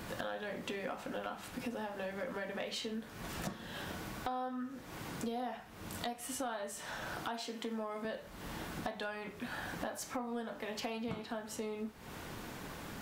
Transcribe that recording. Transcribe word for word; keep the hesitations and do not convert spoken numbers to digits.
and I don't do often enough because I have no motivation. Um, yeah, exercise. I should do more of it. I don't. That's probably not going to change anytime soon.